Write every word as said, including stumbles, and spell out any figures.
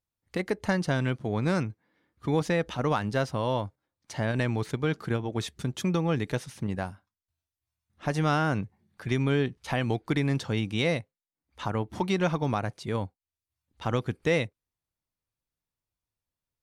깨끗한 자연을 보고는 그곳에 바로 앉아서 자연의 모습을 그려보고 싶은 충동을 느꼈었습니다. 하지만 그림을 잘 못 그리는 저이기에 바로 포기를 하고 말았지요. 바로 그때